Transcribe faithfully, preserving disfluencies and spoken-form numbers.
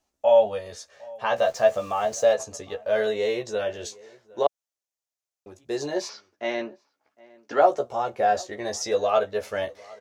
always had that type of mindset since an early age that I just love with business. And throughout the podcast, you're going to see a lot of different